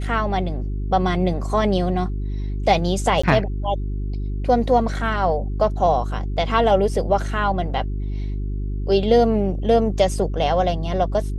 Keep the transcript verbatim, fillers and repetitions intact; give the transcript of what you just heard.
ข้าวมาหนึ่งประมาณหนึ่งข้อนิ้วเนาะแต่นี้ใส่แค่แบบค่ะว่าท่วมท่วมข้าวก็พอค่ะ แต่ถ้าเรารู้สึกว่าข้าวมันแบบอุ้ยเริ่มเริ่มจะสุกแล้วอะไรเงี้ยเราก็